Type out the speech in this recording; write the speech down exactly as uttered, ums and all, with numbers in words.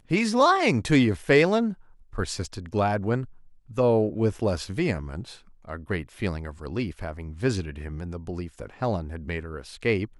"He's lying to you, Phelan," persisted Gladwin, though with less vehemence, a great feeling of relief having visited him in the belief that Helen had made her escape.